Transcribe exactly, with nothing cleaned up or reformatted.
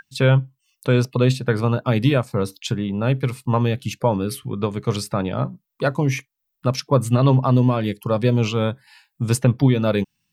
to jest podejście tak zwane idea first, czyli najpierw mamy jakiś pomysł do wykorzystania, jakąś na przykład znaną anomalię, która wiemy, że występuje na rynku.